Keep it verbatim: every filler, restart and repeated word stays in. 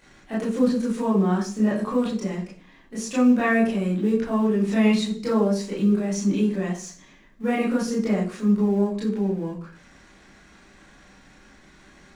At the foot of the foremast and at the quarter-deck, a strong barricade, loopholed and furnished with doors for ingress and egress, ran across the deck from bulwark to bulwark.